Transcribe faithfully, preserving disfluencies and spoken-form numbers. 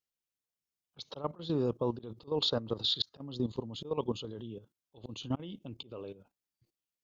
Estarà presidida pel director del Centre de Sistemes d'Informació de la Conselleria, o funcionari en qui delegue.